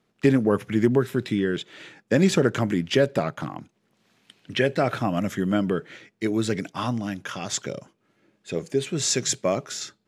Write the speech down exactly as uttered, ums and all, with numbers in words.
Didn't work, but he did work for two years. Then he started a company, Jet dot com. Jet dot com, I don't know if you remember, it was like an online Costco. So if this was six bucks,